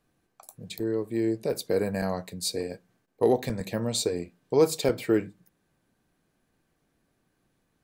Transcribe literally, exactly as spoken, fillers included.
Material view, that's better now, I can see it. But what can the camera see? Well, let's tab through